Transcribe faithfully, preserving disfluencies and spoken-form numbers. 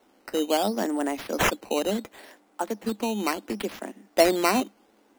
well and when I feel supported. Other people might be different. They might